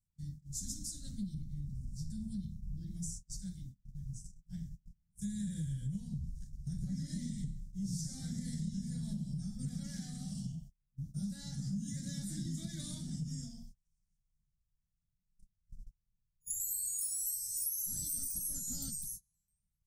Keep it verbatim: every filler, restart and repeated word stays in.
えー、就職するために、えー、実家の方に戻ります。石川県に戻ります。はい。せーの。高木、石川県にいても頑張れよ。また、新潟休みに来いよ。はい、アッパーカット。